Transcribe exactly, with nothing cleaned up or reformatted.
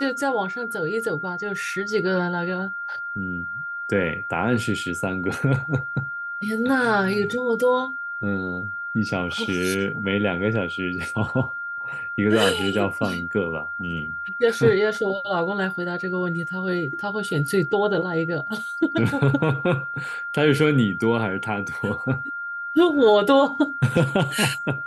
就在网上走一走吧，就十几个那个。嗯，对，答案是十三个。天呐，有这么多！嗯，一小时每两个小时就一个多小时就要放一个吧。嗯，要是要是我老公来回答这个问题，他会他会选最多的那一个。他是说你多还是他多？就我多。